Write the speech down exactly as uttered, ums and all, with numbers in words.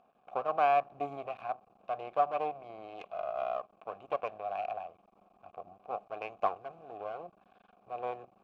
ผลออกมาดีนะครับตอนนี้ก็ไม่ได้มีผลที่จะเป็นเนื้อร้ายอะไรผมพวกมะเร็งต่อมน้ำเหลืองมะเร็ง